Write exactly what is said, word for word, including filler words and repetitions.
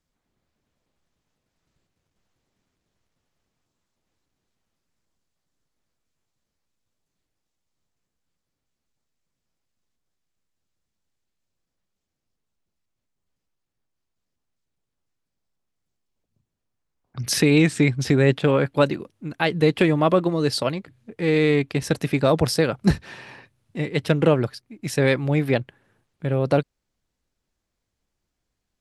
Sí, sí, sí, de hecho es cuático. Hay, de hecho, hay un mapa como de Sonic eh, que es certificado por Sega, eh, hecho en Roblox y se ve muy bien. Pero tal